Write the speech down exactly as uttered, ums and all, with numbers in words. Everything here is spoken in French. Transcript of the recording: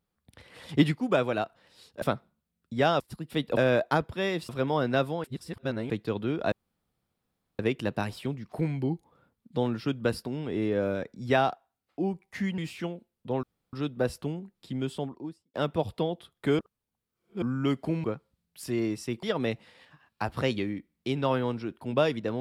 Et du coup, bah voilà. Enfin, il y a Street Fighter. Euh, après, c'est vraiment un avant Street Fighter deux avec l'apparition du combo dans le jeu de baston. Et il euh, n'y a aucune notion dans le jeu de baston qui me semble aussi importante que le combo. C'est, c'est clair, mais après, il y a eu énormément de jeux de combat, évidemment.